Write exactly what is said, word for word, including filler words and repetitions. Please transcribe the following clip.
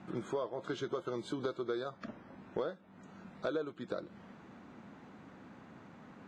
une fois rentrer chez toi faire une Seudat Hodaya, ouais, aller à l'hôpital.